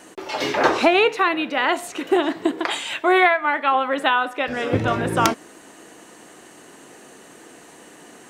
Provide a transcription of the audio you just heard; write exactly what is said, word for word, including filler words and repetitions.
Hey, Tiny Desk. We're here at Mark Oliver's house getting ready to film this song.